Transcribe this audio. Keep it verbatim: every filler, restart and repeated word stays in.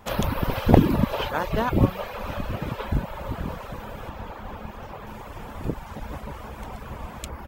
Got that one.